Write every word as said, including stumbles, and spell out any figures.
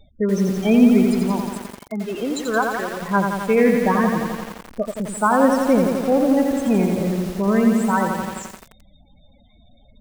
There was an angry tumult, and the interrupter would have fared badly, but for Silas Fink holding up his hand and imploring silence.